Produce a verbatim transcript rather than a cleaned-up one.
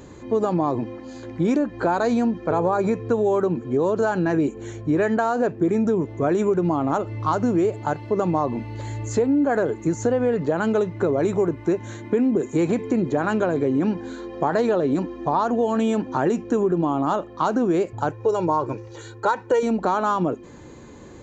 அற்புதமாகும். இரு கரையும் பிரவாகித்து ஓடும் யோர்தான் நதி இரண்டாக பிரிந்து வழிவிடுமானால் அதுவே அற்புதமாகும். செங்கடல் இஸ்ரவேல் ஜனங்களுக்கு வழி கொடுத்து பின்பு எகிப்தின் ஜனங்களையும் படைகளையும் பார்வோனையும் அழித்து விடுமானால் அதுவே அற்புதமாகும். காற்றையும் காணாமல்